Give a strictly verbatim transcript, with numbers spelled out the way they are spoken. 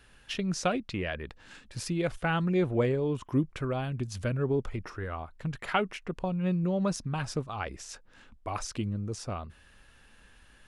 sight, he added, to see a family of whales grouped around its venerable patriarch and couched upon an enormous mass of ice, basking in the sun.